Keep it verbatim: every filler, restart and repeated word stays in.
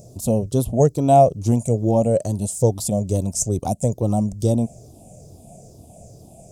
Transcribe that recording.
So just working out, drinking water, and just focusing on getting sleep. I think when I'm getting